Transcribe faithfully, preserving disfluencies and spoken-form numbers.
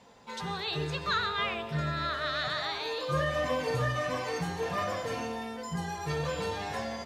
春季花儿开。